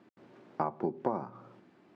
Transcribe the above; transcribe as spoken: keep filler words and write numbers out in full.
Από πά;